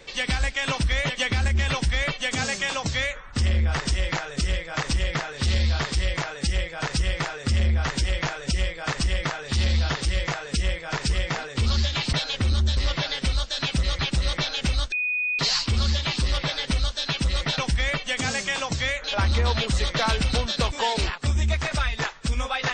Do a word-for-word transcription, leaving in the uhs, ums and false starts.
Llegale que lo que, llegale que lo que, llegale que lo que. Llegale, llegale, llegale, llegale, llegale, llegale, llegale, llegale, llegale, llegale, llegale, llegale, llegale, llegale, llegale, llegale. Tú no tienes, tú no tienes, tú no tienes, tú no tienes, tú no tienes, tú no tienes, tú no tienes, tú no tienes, tú no tienes, tú no tienes, tú no tienes. Lo que, llegale que lo que. Laqueo musical punto com. Tú dices que baila, tú no bailas.